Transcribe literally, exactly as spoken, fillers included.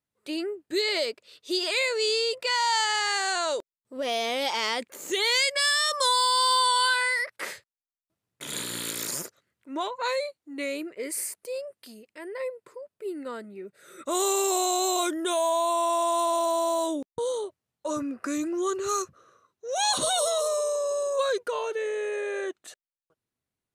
something big. Here we go! We're at Cinemark! My name is Stinky, and I'm pooping on you. Oh, no! I'm getting one half. Woohoo! I got it!